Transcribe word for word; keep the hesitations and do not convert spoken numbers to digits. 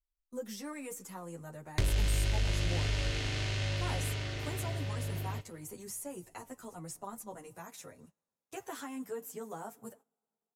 luxurious Italian leather bags, and so much more. Plus, Quinn's only works with factories that use safe, ethical, and responsible manufacturing. Get the high-end goods you'll love with